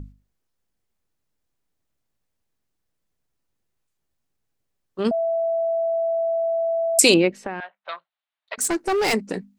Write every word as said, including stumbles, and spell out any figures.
Mm, sí, exacto. Exactamente.